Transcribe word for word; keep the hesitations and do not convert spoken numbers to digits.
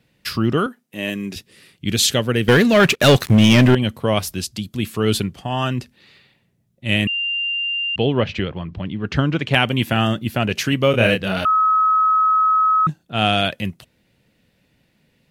intruder, and you discovered a very large elk meandering across this deeply frozen pond, and bull rushed you at one point. You returned to the cabin. You found you found a tree bow that had, uh, uh, and